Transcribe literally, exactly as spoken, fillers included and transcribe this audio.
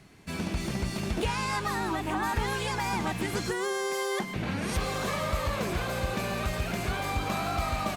ゲームは変わる、夢は続く。